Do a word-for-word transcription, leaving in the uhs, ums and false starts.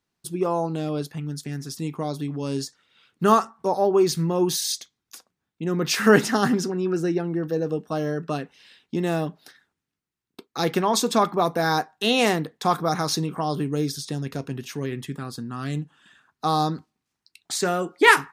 we all know as Penguins fans that Sidney Crosby was not the always most, you know, mature at times when he was a younger bit of a player. But, you know, I can also talk about that and talk about how Sidney Crosby raised the Stanley Cup in Detroit in two thousand nine. Um, so, yeah,